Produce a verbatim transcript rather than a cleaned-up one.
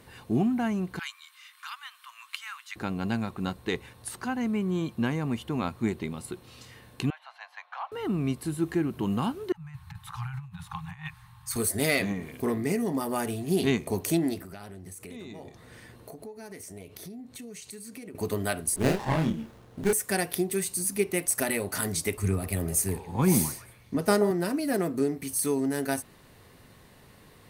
オンライン会議、画面と向き合う時間が長くなって疲れ目に悩む人が増えています。木下先生、画面見続けるとなんで目って疲れるんですかね。そうですね、えー、この目の周りにこう筋肉があるんですけれども、えー、ここがですね緊張し続けることになるんですね、はい、ですから緊張し続けて疲れを感じてくるわけなんです、はい、またあの涙の分泌を促す